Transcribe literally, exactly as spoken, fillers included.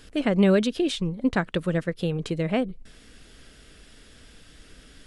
They had no education and talked of whatever came into their head.